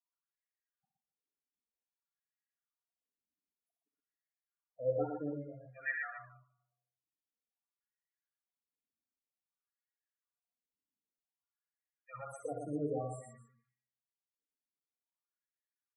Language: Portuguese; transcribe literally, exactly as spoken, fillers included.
É bacana, é legal. É uma situação legal, sim.